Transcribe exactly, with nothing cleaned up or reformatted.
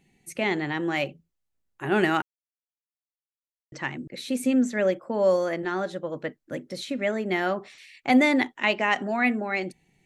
skin. And I'm like, I don't know. Time. She seems really cool and knowledgeable, but like, does she really know? And then I got more and more into